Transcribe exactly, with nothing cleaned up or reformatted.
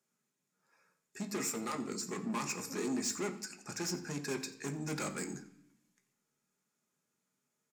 Peter Fernandez wrote much of the English script and participated in the dubbing.